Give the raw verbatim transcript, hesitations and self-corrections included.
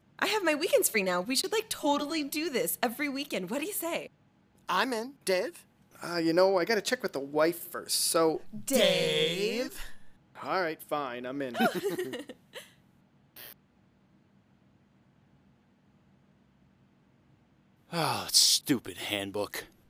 I have my weekends free now. We should, like, totally do this every weekend. What do you say? I'm in. Dave? Uh, you know, I gotta check with the wife first, so... Dave? All right, fine. I'm in. Oh, stupid handbook.